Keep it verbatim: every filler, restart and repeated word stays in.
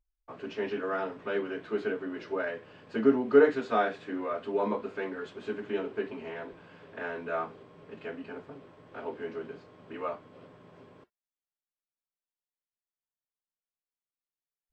to change it around and play with it, twist it every which way. It's a good good exercise to uh, to warm up the fingers, specifically on the picking hand, and uh, it can be kind of fun. I hope you enjoyed this. Be well.